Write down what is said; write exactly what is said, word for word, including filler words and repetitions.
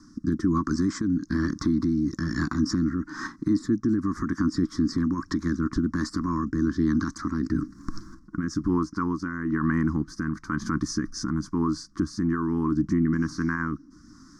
the two opposition uh, T D uh, and Senator, is to deliver for the constituency and work together to the best of our ability, and that's what I'll do. And I suppose those are your main hopes then for twenty twenty-six, and I suppose just in your role as a junior minister now,